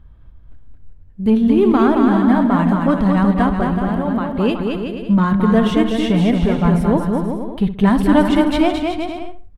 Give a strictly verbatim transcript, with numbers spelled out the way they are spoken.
દિલ્હીમાં નાના બાળકો ધરાવતા પરિવારો માટે માર્ગદર્શિત શહેર પ્રવાસો કેટલા સુરક્ષિત છે?